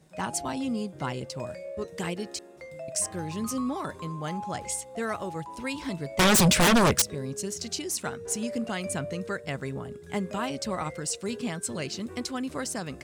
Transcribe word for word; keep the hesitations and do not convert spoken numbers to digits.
That's why you need Viator. Book guided tours, excursions, and more in one place. There are over three hundred thousand travel experiences to choose from, so you can find something for everyone. And Viator offers free cancellation and twenty-four seven